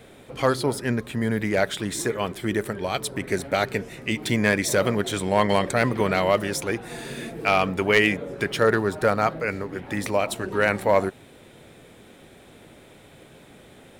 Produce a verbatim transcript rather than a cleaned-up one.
Parcels in the community actually sit on three different lots because back in eighteen ninety-seven, which is a long, long time ago now, obviously, um, the way the charter was done up and these lots were grandfathered.